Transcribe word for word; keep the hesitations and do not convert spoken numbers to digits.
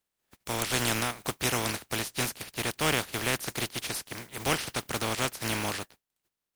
Положение на оккупированных палестинских территориях является критическим, и больше так продолжаться не может.